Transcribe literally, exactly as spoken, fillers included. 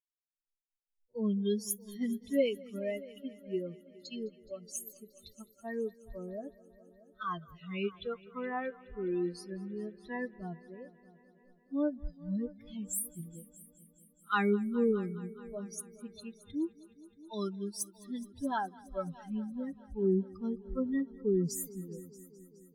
অনুষ্ঠানটো এগৰাকী ব্যক্তি উপস্থিত থকাৰ ওপৰত আধাৰিত কৰাৰ প্ৰয়োজনীয়তাৰ বাবে মই ভয় খাইছিলোঁ আৰু মোৰ অনুপস্থিতিটো অনুষ্ঠানটো আগবঢ়াই নিয়াৰ পৰিকল্পনা কৰিছিলোঁ।